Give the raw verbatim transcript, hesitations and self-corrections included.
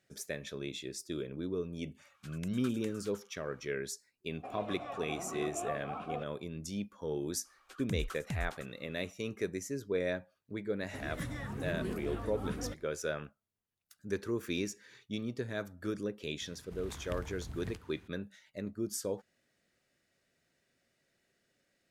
substantial issues too, and we will need millions of chargers in public places, um, you know, in depots to make that happen. And I think this is where we're going to have uh, real problems, because um, the truth is you need to have good locations for those chargers, good equipment, and good software